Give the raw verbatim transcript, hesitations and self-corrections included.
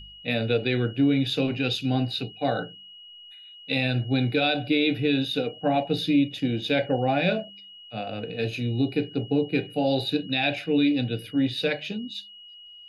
and uh, they were doing so just months apart. And when God gave his uh, prophecy to Zechariah, uh, as you look at the book, it falls naturally into three sections.